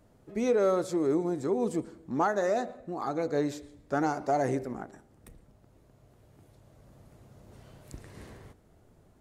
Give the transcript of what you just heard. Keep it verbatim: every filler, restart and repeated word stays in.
પી રહ્યો છું એવું હું જોઉં છું, માટે હું આગળ કહીશ તના તારા હિત માટે.